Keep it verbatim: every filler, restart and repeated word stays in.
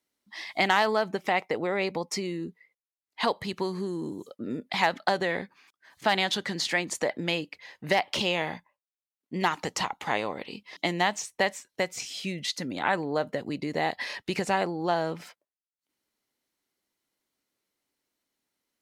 And I love the fact that we're able to help people who have other financial constraints that make vet care not the top priority. And that's that's that's huge to me. I love that we do that because I love